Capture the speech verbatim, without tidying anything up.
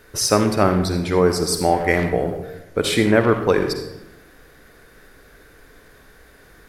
sometimes enjoys a small gamble, but she never plays.